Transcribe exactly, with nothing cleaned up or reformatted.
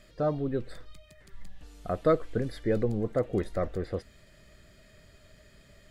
там будет. А так, в принципе, я думаю, вот такой стартовый состав.